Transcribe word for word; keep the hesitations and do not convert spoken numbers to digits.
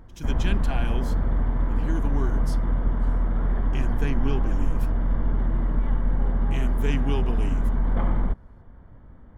to the Gentiles and hear the words, and they will believe. And they will believe.